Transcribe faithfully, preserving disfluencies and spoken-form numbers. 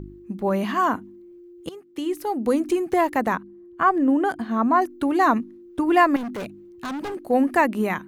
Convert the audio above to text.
ᱵᱚᱭᱦᱟ, ᱤᱧ ᱛᱤᱥ ᱦᱚᱸ ᱵᱟᱹᱧ ᱪᱤᱱᱛᱟᱹ ᱟᱠᱟᱫᱟ ᱟᱢ ᱱᱩᱱᱟᱹᱜ ᱦᱟᱢᱟᱞ ᱛᱩᱞᱟᱹᱢ ᱛᱩᱞᱟ ᱢᱮᱱᱛᱮ ᱾ ᱟᱢ ᱫᱚᱢ ᱠᱚᱝᱠᱟ ᱜᱮᱭᱟ ᱾